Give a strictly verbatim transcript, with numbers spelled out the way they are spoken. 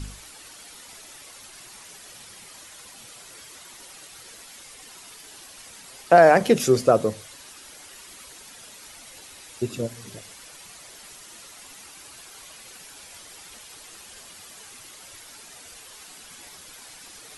Eh, anche io ci sono stato. Sinceramente.